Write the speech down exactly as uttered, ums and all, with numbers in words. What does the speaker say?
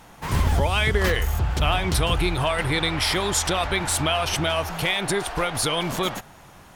Friday, I'm talking hard-hitting, show-stopping, smash-mouth, Kansas prep zone football.